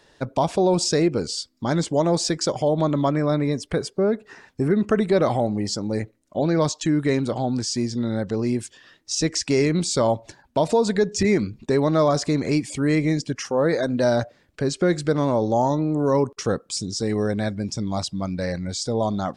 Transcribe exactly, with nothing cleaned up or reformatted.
The Buffalo Sabres, minus one oh six at home on the money line against Pittsburgh. They've been pretty good at home recently. Only lost two games at home this season, and I believe six games. So Buffalo's a good team. They won their last game eight three against Detroit, and uh, Pittsburgh's been on a long road trip since they were in Edmonton last Monday, and they're still on that